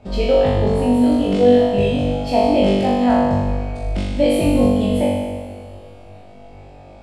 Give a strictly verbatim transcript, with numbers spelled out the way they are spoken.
Chế độ ăn uống dinh dưỡng nghỉ ngơi hợp lý, tránh để bị căng thẳng. Vệ sinh vùng kín sạch